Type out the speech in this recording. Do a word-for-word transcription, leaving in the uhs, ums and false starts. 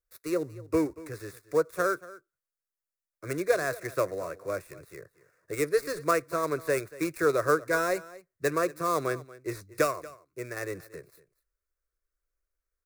steel boot because his foot's hurt? I mean, you got to ask yourself a lot of questions here. Like, if this is Mike Tomlin saying feature the hurt guy, then Mike Tomlin is dumb in that instance.